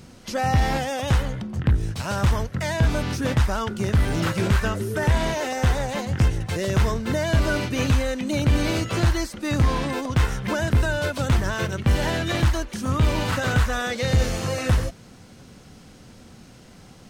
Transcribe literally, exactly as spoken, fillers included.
I won't ever trip out giving you the facts. There will never be any need to dispute whether or not I'm telling the truth, 'cause I am.